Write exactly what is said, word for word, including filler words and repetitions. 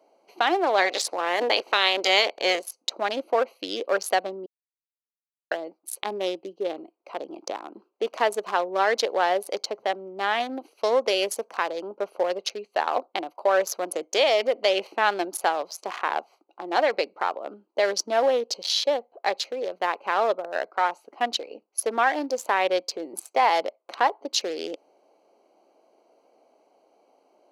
Find the largest one. They find it is twenty-four feet or seven meters, and they begin cutting it down. Because of how large it was, it took them nine full days of cutting before the tree fell. And of course, once it did, they found themselves to have another big problem. There was no way to ship a tree of that caliber across the country. So Martin decided to instead cut the tree